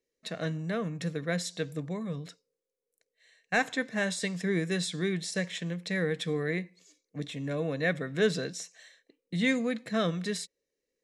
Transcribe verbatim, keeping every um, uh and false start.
unknown to the rest of the world. After passing through this rude section of territory, which no one ever visits, you would come to